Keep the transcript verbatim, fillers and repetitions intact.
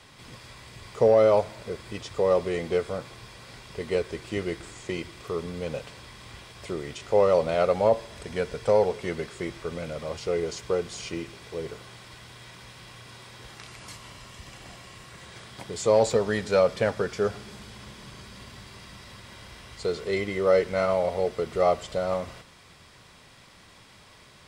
coil, each coil being different, to get the cubic feet per minute through each coil and add them up to get the total cubic feet per minute. I'll show you a spreadsheet later. This also reads out temperature. It says eighty right now. I hope it drops down.